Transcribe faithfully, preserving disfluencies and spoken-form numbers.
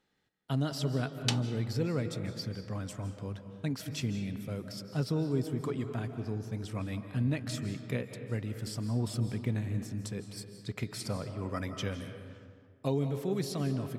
And that's a wrap for another exhilarating episode of Brian's Run Pod. Thanks for tuning in, folks. As always, we've got your back with all things running, and next week, get ready for some awesome beginner hints and tips to kickstart your running journey. Oh, and before we sign off,